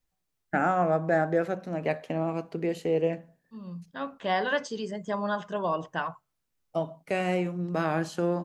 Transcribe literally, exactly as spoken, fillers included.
No, vabbè, abbiamo fatto una chiacchiera, mi ha fatto piacere. Mm, ok, allora ci risentiamo un'altra volta. Ok, un bacio.